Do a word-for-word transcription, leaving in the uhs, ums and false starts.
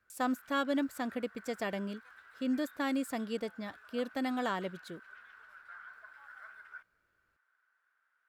സംസ്ഥാപനം സംഘടിപ്പിച്ച ചടങ്ങിൽ ഹിന്ദുസ്ഥാനി സംഗീതജ്ഞ കീർത്തനങ്ങളാലപിച്ചു